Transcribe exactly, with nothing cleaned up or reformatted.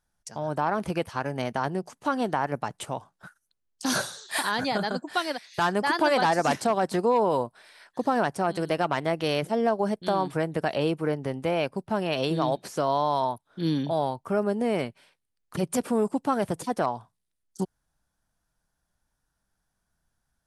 어, 있잖아. 나랑 되게 다르네. 나는 쿠팡에 나를 맞춰. 아니야, 나는 쿠팡에다, 나는 나는 쿠팡에 나를 맞추지. 맞춰가지고, 쿠팡에 맞춰가지고 응, 내가 만약에 살려고 했던 응, 브랜드가 A 브랜드인데, 쿠팡에 A가 응, 없어. 응. 어, 그러면은 대체품을 쿠팡에서 찾아.